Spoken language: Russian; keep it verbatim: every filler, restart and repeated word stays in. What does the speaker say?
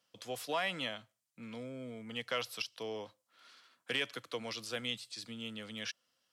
Вот в офлайне, ну, мне кажется, что редко кто может заметить изменения внешнего